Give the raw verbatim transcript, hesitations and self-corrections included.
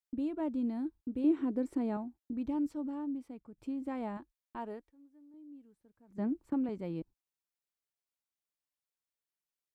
बेबादिनो बे हादोरसायाव बिधान सभा बिसायख'थि जाया आरो थोंजोङै मिरु सोरखारजों सामलायजायो।